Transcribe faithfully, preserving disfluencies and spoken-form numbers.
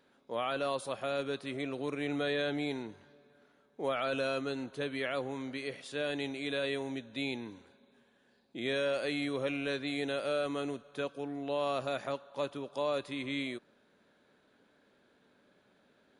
وعلى صحابته الغر الميامين وعلى من تبعهم بإحسان إلى يوم الدين. يا أيها الذين آمنوا اتقوا الله حق تقاته